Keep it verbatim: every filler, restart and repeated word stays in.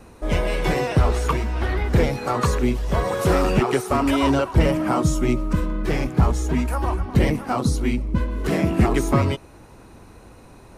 Penthouse suite, penthouse suite. You can find me in a penthouse suite, penthouse suite, penthouse suite. You can find me.